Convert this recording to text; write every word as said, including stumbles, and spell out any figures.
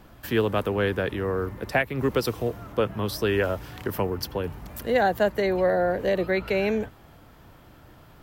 feel about the way that your attacking group as a whole, but mostly uh, your forwards played? Yeah, I thought they were they had a great game.